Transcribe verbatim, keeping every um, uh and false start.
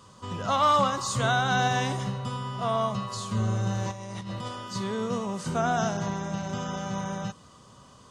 And oh, I try, oh, I try to find